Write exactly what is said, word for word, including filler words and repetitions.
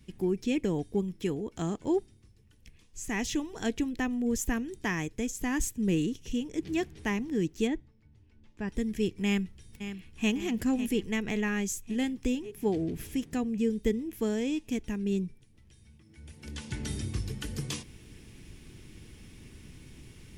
của chế độ quân chủ ở Úc. Xả súng ở trung tâm mua sắm tại Texas, Mỹ khiến ít nhất tám người chết. Và tin Việt Nam, hãng hàng không Vietnam Airlines lên tiếng vụ phi công dương tính với ketamine.